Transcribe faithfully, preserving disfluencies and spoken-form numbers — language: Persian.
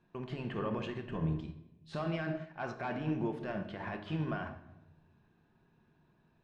روم که اینطورا باشه که تو میگی. ثانیاً از قدیم گفتن که حکیم مه